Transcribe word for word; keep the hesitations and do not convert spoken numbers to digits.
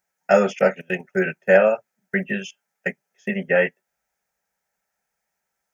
Other structures include a tower, bridges, a city gate.